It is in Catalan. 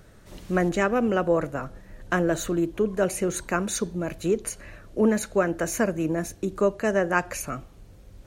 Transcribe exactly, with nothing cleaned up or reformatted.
Menjava amb la borda, en la solitud dels seus camps submergits, unes quantes sardines i coca de dacsa.